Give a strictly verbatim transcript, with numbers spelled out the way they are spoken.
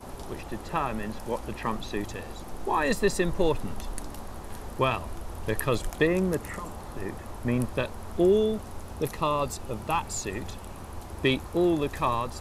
which determines what the trump suit is. Why is this important? Well, because being the trump suit means that all the cards of that suit beat all the cards